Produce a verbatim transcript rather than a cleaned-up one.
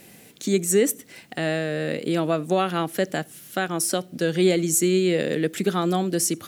qui existent euh, et on va voir en fait à faire en sorte de réaliser euh, le plus grand nombre de ces